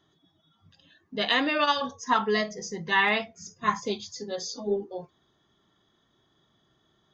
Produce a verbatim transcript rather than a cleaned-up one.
The Emerald Tablet is a direct passage to the soul of